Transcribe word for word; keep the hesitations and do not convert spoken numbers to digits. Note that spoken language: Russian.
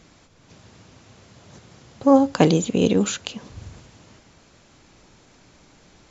плакали зверюшки